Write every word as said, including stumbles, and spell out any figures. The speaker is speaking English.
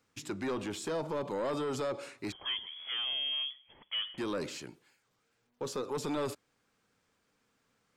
to build yourself up or others up. It's manipulation. What's a, what's another?